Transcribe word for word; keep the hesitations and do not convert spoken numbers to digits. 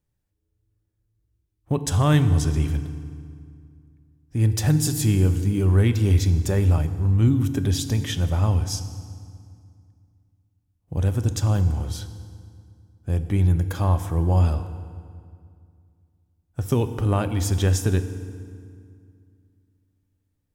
What time was it even? The intensity of the irradiating daylight removed the distinction of hours. Whatever the time was, they had been in the car for a while. A thought politely suggested it.